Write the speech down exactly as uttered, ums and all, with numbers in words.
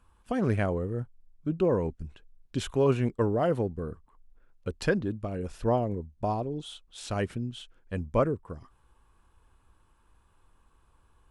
Finally, however, the door opened, disclosing Arrivalburg, attended by a throng of bottles, siphons, and buttercrock.